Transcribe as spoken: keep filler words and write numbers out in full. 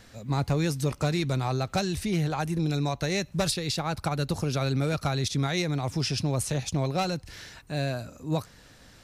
معناتها يصدر قريبا على الأقل، فيه العديد من المعطيات، برشا إشاعات قاعدة تخرج على المواقع الاجتماعية، ما نعرفوش شنو الصحيح شنو الغلط. أه وقت